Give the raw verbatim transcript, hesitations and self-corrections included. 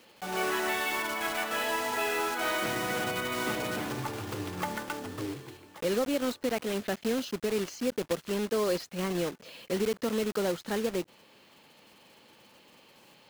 El gobierno espera que la inflación supere el siete por ciento este año. El director médico de Australia de